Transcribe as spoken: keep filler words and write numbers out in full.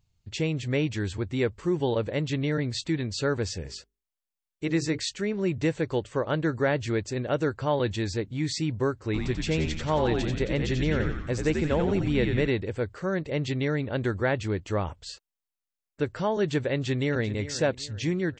change majors with the approval of Engineering Student Services. It is extremely difficult for undergraduates in other colleges at U C Berkeley to change college into engineering, as they can only be admitted if a current engineering undergraduate drops. The College of Engineering accepts junior